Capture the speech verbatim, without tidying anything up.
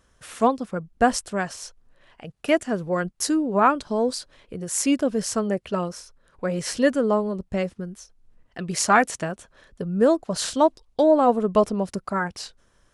front of her best dress, and Kit had worn two round holes in the seat of his Sunday clothes, where he slid along on the pavement. And besides that, the milk was slopped all over the bottom of the cart.